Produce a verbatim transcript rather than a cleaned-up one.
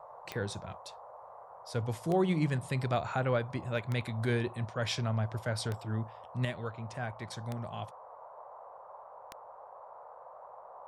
cares about. So before you even think about how do I be, like make a good impression on my professor through networking tactics or going to office,